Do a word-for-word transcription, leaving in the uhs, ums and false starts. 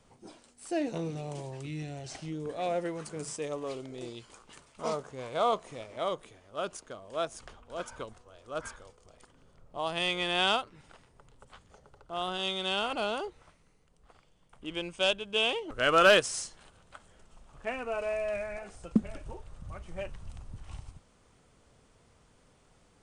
Say hello. Yes, you. Oh, everyone's gonna say hello to me. Okay, okay, okay. Let's go. Let's go. Let's go play. Let's go play. All hanging out? All hanging out, huh? You been fed today? Okay, buddies. Okay, buddies. Okay. Oh, watch your head.